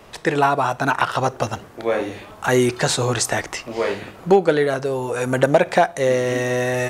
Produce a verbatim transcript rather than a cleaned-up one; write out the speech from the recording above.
tiri laaba hadana caqabad badan way ay ka soo hor istaagtay buugga la yiraahdo Madamarka ee